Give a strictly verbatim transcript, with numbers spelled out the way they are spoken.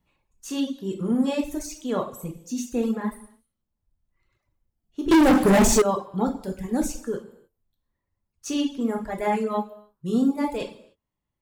地域運営組織を設置しています。日々の暮らしをもっと楽しく、地域の課題をみんなで